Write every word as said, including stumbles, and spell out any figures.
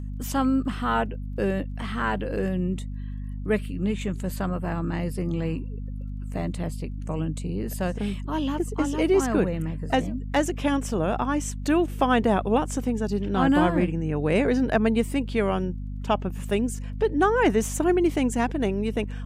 some hard earned, hard-earned recognition for some of our amazingly fantastic volunteers. So, so I love, it's, I love it is my good. Aware magazine. As, as a counsellor, I still find out lots of things I didn't know, I know. by reading the Aware. Isn't? I mean, you think you're on top of things, but no, there's so many things happening. You think,